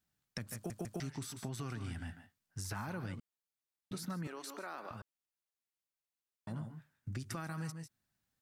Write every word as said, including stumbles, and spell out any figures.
tak v okamžiku spozornieme. Zároveň, kto s nami rozpráva, vytvárame